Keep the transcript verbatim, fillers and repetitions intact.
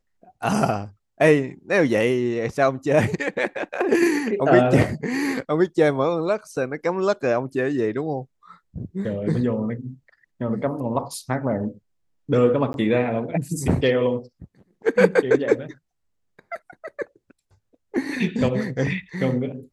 Ờ. Ê, nếu vậy sao ông chơi? Cái Ông biết chơi, ờ ông biết chơi mỗi con lắc sao nó cắm lắc rồi ông chơi cái gì đúng không? Trời, nó vô nó, nó cắm con lắc phát là đưa cái mặt chị ra là anh xịt keo luôn, kiểu vậy đó. Không, không